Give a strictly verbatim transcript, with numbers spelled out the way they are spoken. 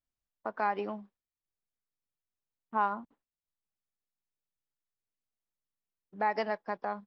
पका रही हूँ। हाँ। बैगन रखा था।